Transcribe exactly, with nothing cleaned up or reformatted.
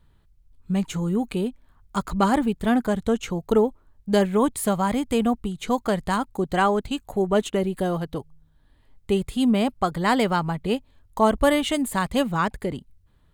મેં જોયું કે અખબાર વિતરણ કરતો છોકરો દરરોજ સવારે તેનો પીછો કરતા કૂતરાઓથી ખૂબ જ ડરી ગયો હતો, તેથી મેં પગલાં લેવા માટે કોર્પોરેશન સાથે વાત કરી.